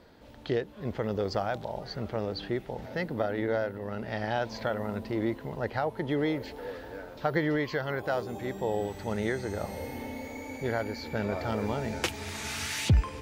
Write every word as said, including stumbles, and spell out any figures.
get in front of those eyeballs, in front of those people. Think about it. You had to run ads, try to run a T V commercial. Like, how could you reach, how could you reach one hundred thousand people twenty years ago? You'd have to spend a ton of money.